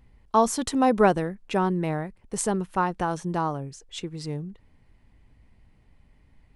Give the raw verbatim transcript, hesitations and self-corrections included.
Also to my brother, John Merrick, the sum of five thousand dollars, she resumed.